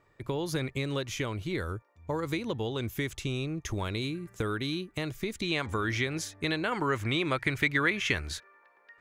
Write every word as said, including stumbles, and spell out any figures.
Vehicles and inlet shown here are available in fifteen, twenty, thirty, and fifty amp versions in a number of NEMA configurations.